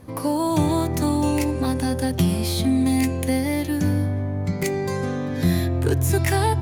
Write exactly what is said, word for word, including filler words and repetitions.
コートをまだ抱きしめてるぶつかっ